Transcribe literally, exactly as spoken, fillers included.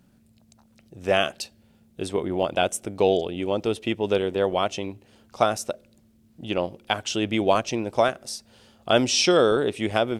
That is what we want. That's the goal. You want those people that are there watching class to, you know, actually be watching the class. I'm sure if you have a